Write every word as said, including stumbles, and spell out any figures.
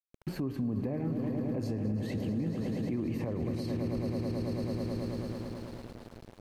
Ur tmudd ara azal n usigmi i Tarwa.